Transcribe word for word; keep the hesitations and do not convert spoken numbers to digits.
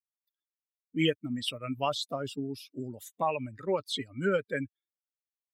Vietnamin sodan vastaisuus Olof Palmen Ruotsia myöten